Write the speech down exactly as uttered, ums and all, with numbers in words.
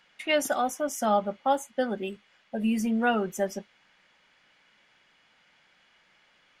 Demetrius also saw the possibility of using Rhodes as a